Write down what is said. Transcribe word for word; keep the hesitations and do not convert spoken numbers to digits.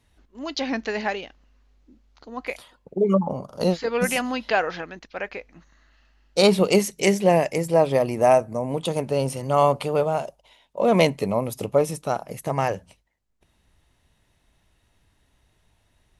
mucha gente dejaría. Como que Uno, se volvería es, muy caro realmente. ¿Para qué? eso es, es la, es la realidad, ¿no? Mucha gente dice, no, qué hueva. Obviamente, ¿no? Nuestro país está, está mal.